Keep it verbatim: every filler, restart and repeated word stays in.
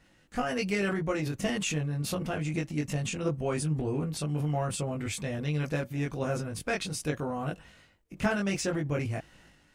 kind of get everybody's attention, and sometimes you get the attention of the boys in blue, and some of them aren't so understanding, and if that vehicle has an inspection sticker on it, it kind of makes everybody happy.